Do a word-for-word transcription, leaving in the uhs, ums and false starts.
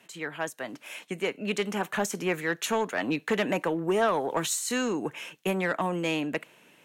to your husband. You, did, you didn't have custody of your children. You couldn't make a will or sue in your own name. But